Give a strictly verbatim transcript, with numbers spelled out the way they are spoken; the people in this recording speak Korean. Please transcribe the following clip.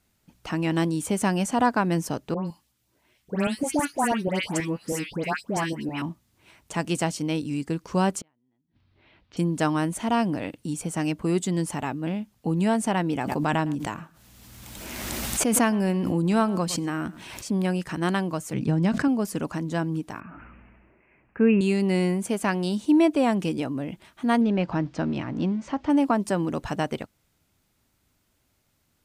당연한 이 세상에 살아가면서도 그런 세상 사람들의 잘못을 대답해하며 자기 자신의 유익을 구하지 않는 진정한 사랑을 이 세상에 보여주는 사람을 온유한 사람이라고 말합니다. 세상은 온유한 것이나 심령이 가난한 것을 연약한 것으로 간주합니다. 그 이유는 세상이 힘에 대한 개념을 하나님의 관점이 아닌 사탄의 관점으로 받아들였고